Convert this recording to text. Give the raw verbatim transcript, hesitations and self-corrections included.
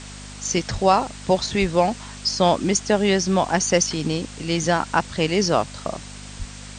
Ces trois poursuivants sont mystérieusement assassinés les uns après les autres.